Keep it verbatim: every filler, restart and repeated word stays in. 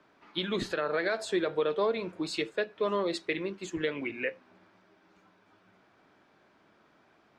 Illustra al ragazzo i laboratori in cui si effettuano esperimenti sulle anguille.